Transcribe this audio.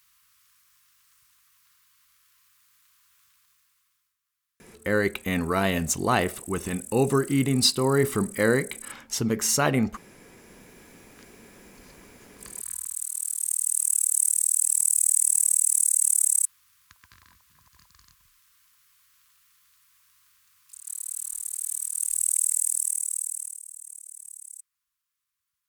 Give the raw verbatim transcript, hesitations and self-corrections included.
Eric and Ryan's life with an overeating story from Eric, some exciting